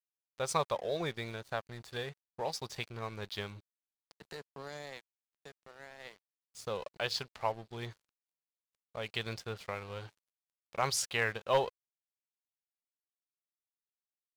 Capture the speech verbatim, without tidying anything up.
that's not the only thing that's happening today. We're also taking on the gym. Hip hooray. Hip hooray. So I should probably like get into this right away. But I'm scared. Oh.